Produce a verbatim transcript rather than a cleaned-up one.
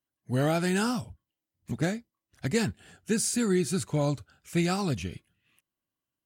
Where are they now? Okay? Again, this series is called Theology.